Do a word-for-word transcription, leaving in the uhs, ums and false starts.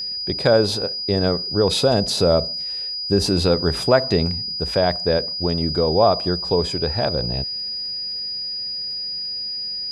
because in a real sense, uh, this is uh, reflecting the fact that when you go up, you're closer to heaven. And